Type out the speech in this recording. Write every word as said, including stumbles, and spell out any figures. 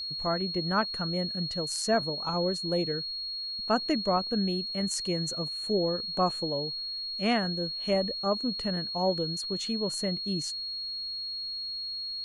The party did not come in until several hours later, but they brought the meat and skins of four buffalo, and the head of Lieutenant Alden's, which he will send east